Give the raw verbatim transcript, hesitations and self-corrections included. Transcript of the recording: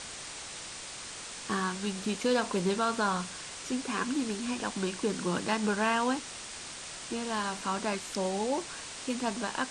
À, mình thì chưa đọc quyển đấy bao giờ. Trinh thám thì mình hay đọc mấy quyển của Dan Brown ấy, như là Pháo đài phố, Thiên thần và ác